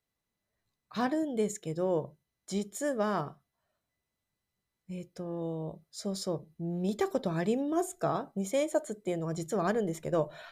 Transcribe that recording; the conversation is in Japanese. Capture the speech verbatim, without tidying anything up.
あるんですけど、実はえっと、そうそう、見たことありますか？にせんえん札っていうのは実はあるんですけど、